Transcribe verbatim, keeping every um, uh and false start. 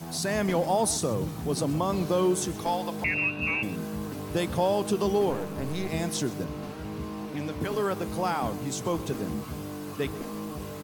Samuel also was among those who called upon him. They called to the Lord, and he answered them. In the pillar of the cloud he spoke to them. They